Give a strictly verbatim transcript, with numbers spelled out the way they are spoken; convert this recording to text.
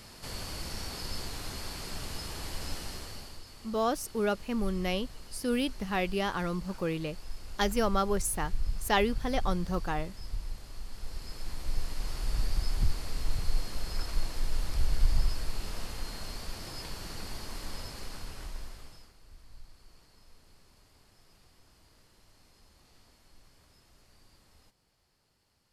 বছ ওৰফে মুন্নাই চুৰিত ধাৰ দিয়া আৰম্ভ কৰিলে আজি অমাৱস্যা চাৰিওফালে অন্ধকাৰ